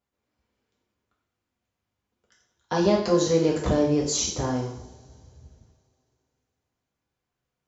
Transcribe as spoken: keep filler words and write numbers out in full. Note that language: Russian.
А я тоже электроовец считаю.